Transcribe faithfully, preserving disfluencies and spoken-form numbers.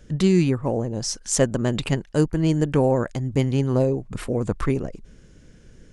"Do, Your Holiness," said the mendicant, opening the door and bending low before the prelate.